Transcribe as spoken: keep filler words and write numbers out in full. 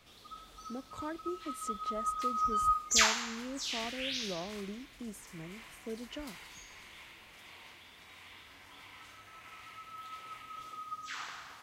McCartney had suggested his then-new father-in-law Lee Eastman for the job.